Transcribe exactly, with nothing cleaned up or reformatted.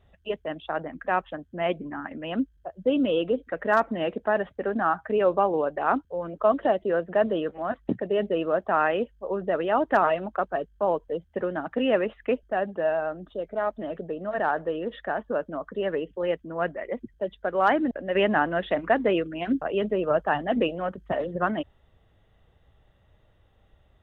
pieciem šādiem krāpšanas mēģinājumiem. Zīmīgi, ka krāpnieki parasti runā krievu valodā, un konkrētajos gadījumos, kad iedzīvotāji uzdeva jautājumu, kāpēc policists runā krieviski, tad um, šie krāpnieki bija norādījuši, ka esot no Krievijas lietu nodaļas. Taču par laimi nevienā no šiem gadījumiem iedzīvotāji nebija noticējuši zvanīt